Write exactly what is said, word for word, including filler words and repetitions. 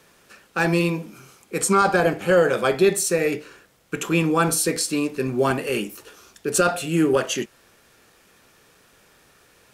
I mean, it's not that imperative. I did say between one sixteenth and one eighth. It's up to you what you